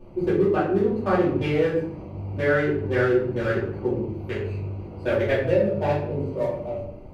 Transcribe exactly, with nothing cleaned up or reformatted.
So like little tiny hairs, very, very, very cool fish. So we have them back in stock.